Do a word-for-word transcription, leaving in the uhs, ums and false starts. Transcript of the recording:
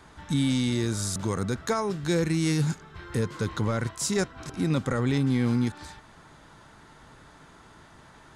из города Калгари. Это квартет, и направление у них